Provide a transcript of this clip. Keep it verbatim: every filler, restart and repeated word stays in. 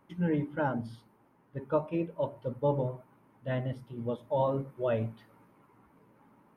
In revolutionary France, the cockade of the Bourbon dynasty was all white.